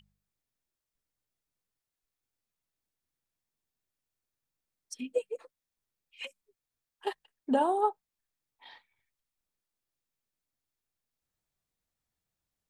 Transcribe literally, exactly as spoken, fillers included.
Đó.